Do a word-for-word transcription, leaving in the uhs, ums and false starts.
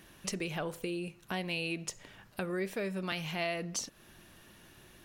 To be healthy, I need a roof over my head,